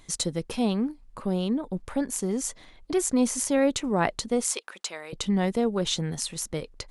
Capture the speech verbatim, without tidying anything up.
To the king, queen, or princes, it is necessary to write to their secretary to know their wish in this respect.